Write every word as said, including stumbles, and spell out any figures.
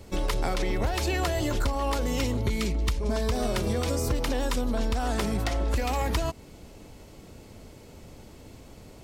I'll be right here when you're calling me. My love, you're the sweetness of my life. You're the